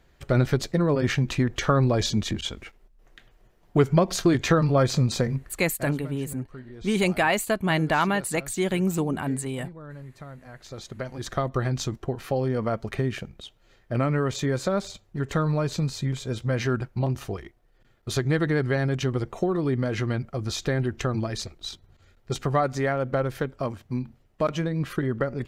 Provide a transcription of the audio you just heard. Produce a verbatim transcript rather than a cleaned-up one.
benefits in relation to term license usage. With monthly term licensing, es ist gestern gewesen, wie ich entgeistert meinen damals sechsjährigen Sohn ansehe. Access to Bentley's comprehensive portfolio of applications. And under a C S S, your term license use is measured monthly, a significant advantage over the quarterly measurement of the standard term license. This provides the added benefit of budgeting for your Bentley